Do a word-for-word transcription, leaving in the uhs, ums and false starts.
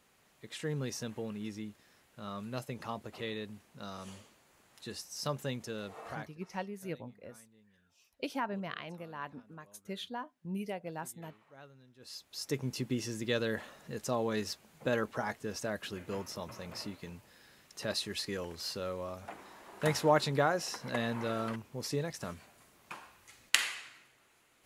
extremely simple and easy, um, nothing complicated, um, just something to practice. Digitalisierung ist. Ich habe mir eingeladen Max Tischler, niedergelassener. Rather than just sticking two pieces together, it's always better practice to actually build something so you can test your skills. So uh, thanks for watching, guys, and um, we'll see you next time.